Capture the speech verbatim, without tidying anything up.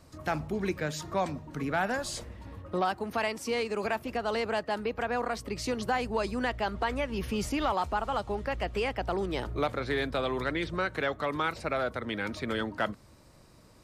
tant públiques com privades. La Conferència Hidrogràfica de l'Ebre també preveu restriccions d'aigua i una campanya difícil a la part de la conca que té a Catalunya. La presidenta de l'organisme creu que el mar serà determinant si no hi ha un canvi